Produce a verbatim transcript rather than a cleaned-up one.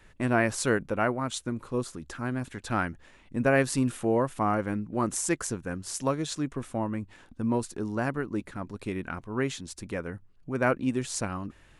and I assert that I watched them closely time after time, in that I have seen four, five, and once six of them sluggishly performing the most elaborately complicated operations together, without either sound